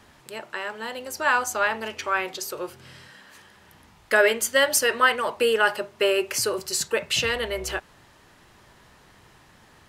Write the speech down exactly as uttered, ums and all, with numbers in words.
Yep, I am learning as well, so I am going to try and just sort of go into them. So it might not be like a big sort of description and inter